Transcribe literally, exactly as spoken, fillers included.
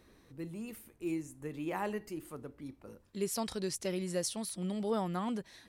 Les centres de stérilisation sont nombreux en Inde,